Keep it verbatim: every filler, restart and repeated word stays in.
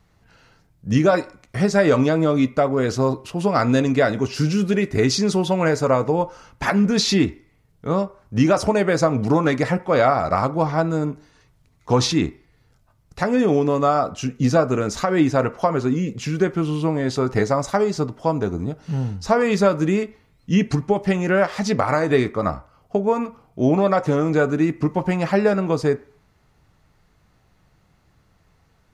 네가 회사에 영향력이 있다고 해서 소송 안 내는 게 아니고 주주들이 대신 소송을 해서라도 반드시 어? 네가 손해배상 물어내게 할 거야 라고 하는 것이 당연히 오너나 주, 이사들은 사회이사를 포함해서 이 주주대표 소송에서 대상 사회이사도 포함되거든요. 음. 사회이사들이 이 불법 행위를 하지 말아야 되겠거나 혹은 오너나 경영자들이 불법 행위 하려는 것에